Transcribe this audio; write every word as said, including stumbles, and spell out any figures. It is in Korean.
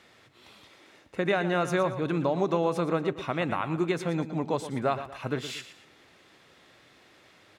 테디 안녕하세요. 요즘 너무 더워서 그런지 밤에 남극에 서 있는 꿈을 꿨습니다. 다들 시...